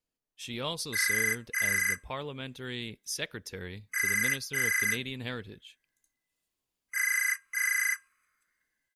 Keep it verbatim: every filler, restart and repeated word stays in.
She also served as the Parliamentary Secretary to the Minister of Canadian Heritage.